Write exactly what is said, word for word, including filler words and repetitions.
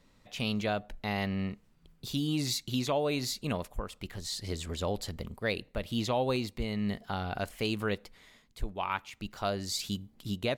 changeup, and he's he's always, you know, of course, because his results have been great, but he's always been uh, a favorite to watch because he he gets